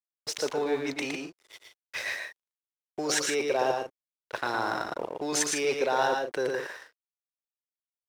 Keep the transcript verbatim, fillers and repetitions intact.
पुस्तकों में भी थी। पूस की एक रात, हाँ पूस की एक रात